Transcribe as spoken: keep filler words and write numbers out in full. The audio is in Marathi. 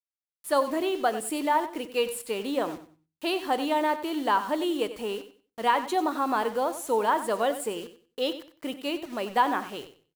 चौधरी बन्सीलाल क्रिकेट स्टेडियम हे हरियाणातील लाहली येथे राज्य महामार्ग सोळा जवळचे एक क्रिकेट मैदान आहे.